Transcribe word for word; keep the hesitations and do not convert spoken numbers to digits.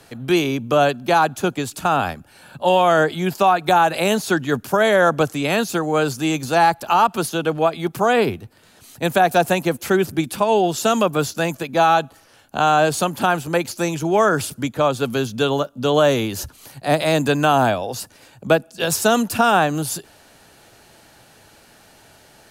be, but God took his time. Or you thought God answered your prayer, but the answer was the exact opposite of what you prayed. In fact, I think if truth be told, some of us think that God uh, sometimes makes things worse because of his del- delays and, and denials. But uh, sometimes